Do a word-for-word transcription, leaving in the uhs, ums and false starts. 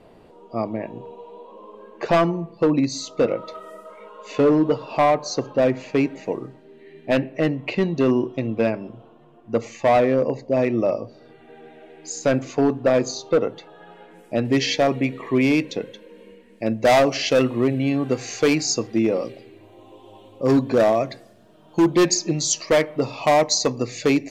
Amen. Come, Holy Spirit, fill the hearts of thy faithful, and enkindle in them the fire of thy love. Send forth thy Spirit, and they shall be created, and thou shalt renew the face of the earth. O God, who didst instruct the hearts of the faithful